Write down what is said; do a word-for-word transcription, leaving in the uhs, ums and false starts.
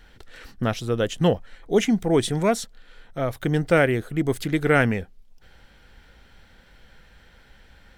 наша задача. Но очень просим вас в комментариях, либо в Телеграме,